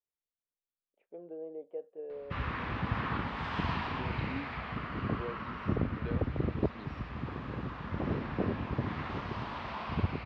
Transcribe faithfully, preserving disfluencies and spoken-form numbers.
Tu peux me donner les quatre... Euh...